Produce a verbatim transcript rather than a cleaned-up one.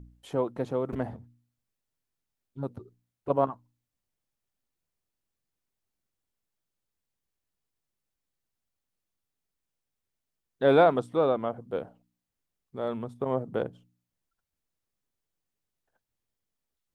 شو... كشاورما. مط- طبعا. لا لا، مسلوقة لا ما بحبهاش. لا المسلوقة ما بحبهاش.